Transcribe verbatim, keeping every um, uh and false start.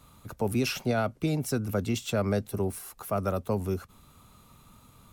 Powierzchnia pięćset dwadzieścia metrów kwadratowych.